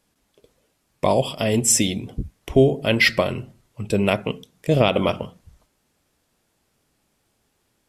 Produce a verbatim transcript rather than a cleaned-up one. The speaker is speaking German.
Bauch einziehen, Po anspannen und den Nacken gerade machen.